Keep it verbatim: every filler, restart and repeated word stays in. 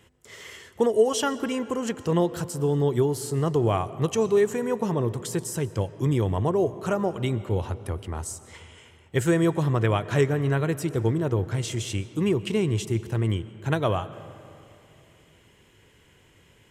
このオーシャンクリーンプロジェクトの活動の様子などは後ほど エフエム 横浜の特設サイト海を守ろうからもリンクを貼っておきます。 エフエム 横浜では海岸に流れ着いたゴミなどを回収し海をきれいにしていくために神奈川